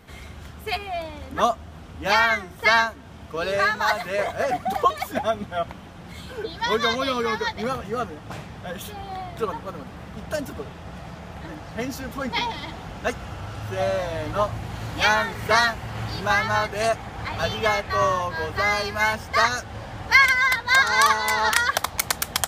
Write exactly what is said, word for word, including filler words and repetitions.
せーの、ヤンさんこれまでえどっちなんだよ。今まで今まで今まで今までちょっと待って待って一旦ちょっと編集ポイント。はいせーの、ヤンさん今までありがとうございました。